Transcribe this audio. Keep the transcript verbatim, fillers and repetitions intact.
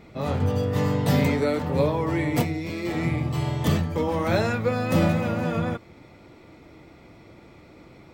Be the glory forever.